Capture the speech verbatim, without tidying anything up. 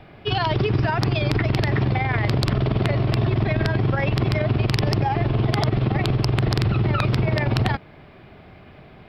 Yeah, I keep stopping and it's making us mad. Because we keep slamming on the brakes, you know, these other guys and on the brakes. And we scare every time.